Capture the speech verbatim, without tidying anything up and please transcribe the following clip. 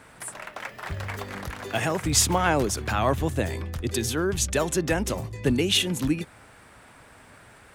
A healthy smile is a powerful thing. It deserves Delta Dental, the nation's lead.